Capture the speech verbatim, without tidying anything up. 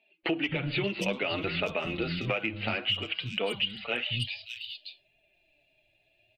Publikationsorgan des Verbandes war die Zeitschrift Deutsches Recht.